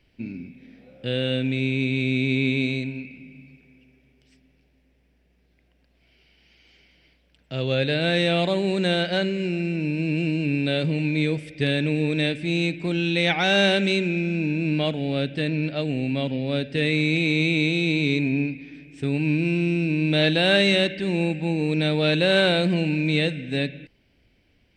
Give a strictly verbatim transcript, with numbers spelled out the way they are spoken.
آمين. أولا يرون أنهم يفتنون في كل عام مرة أو مرتين ثم لا يتوبون ولا هم يذكرون.